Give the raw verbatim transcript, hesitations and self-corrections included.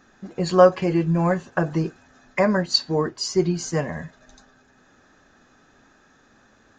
It is located north of the Amersfoort city centre.